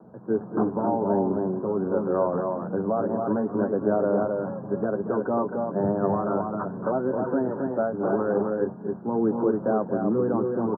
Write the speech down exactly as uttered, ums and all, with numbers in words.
It's this evolving soldiers that there are. There's a lot of information that they gotta they gotta soak up, and a lot of a lot of different training exercises where it's, it's slowly pushed out, but you really don't see